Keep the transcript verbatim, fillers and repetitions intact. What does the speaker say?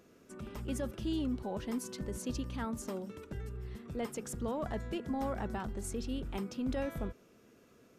is of key importance to the City Council. Let's explore a bit more about the city and Tindo from